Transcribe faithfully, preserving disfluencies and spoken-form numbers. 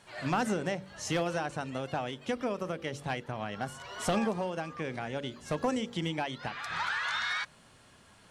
まずね、塩沢さんの歌を一曲お届けしたいと思います。ソングフォーダンクーガーよりそこに君がいた。